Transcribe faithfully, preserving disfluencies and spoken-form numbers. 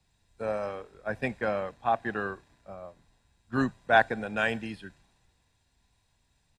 uh, I think, a popular uh, group back in the nineties or